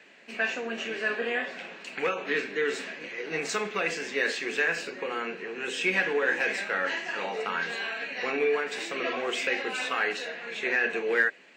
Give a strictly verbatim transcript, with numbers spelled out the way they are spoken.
Special when she was over there? Well, there's, there's in some places, yes, she was asked to put on, it was, she had to wear a headscarf at all times. When we went to some of the more sacred sites, she had to wear